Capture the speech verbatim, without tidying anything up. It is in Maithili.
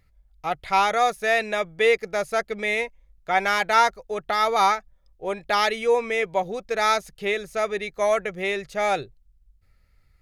अठारह सय नब्बेक दशकमे कनाडाक ओटावा, ओण्टारियोमे बहुत रास खेलसब रिकॉर्ड भेल छल।